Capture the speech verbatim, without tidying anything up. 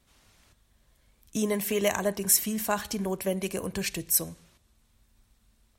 Ihnen fehle allerdings vielfach die notwendige Unterstützung.